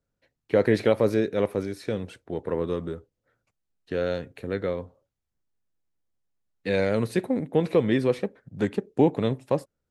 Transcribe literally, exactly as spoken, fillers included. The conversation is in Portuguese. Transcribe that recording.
Que eu acredito que ela fazer, ela fazer esse ano, tipo, a prova do A B. Que é, que é legal. É, eu não sei como- quando que é o mês, eu acho que é daqui a pouco, né? Não faço.